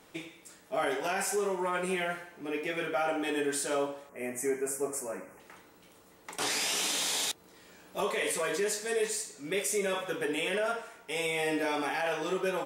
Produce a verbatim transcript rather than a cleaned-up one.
Alright, last little run here. I'm going to give it about a minute or so and see what this looks like. Okay, so I just finished mixing up the banana, and um, I added a little bit of